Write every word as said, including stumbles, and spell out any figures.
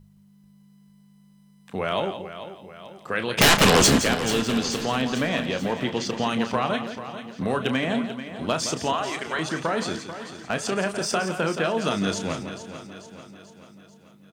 Well, well, well, cradle of capitalism. Capitalism is supply and demand. You have more people supplying your product, more demand, less supply, you can raise your prices. I sort of have to side with the hotels on this one.